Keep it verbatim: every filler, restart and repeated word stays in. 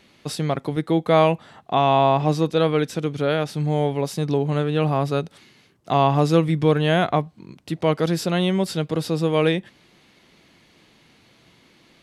vlastně Markovi koukal a hazel teda velice dobře, já jsem ho vlastně dlouho neviděl házet a hazel výborně a ti palkaři se na něj moc neprosazovali.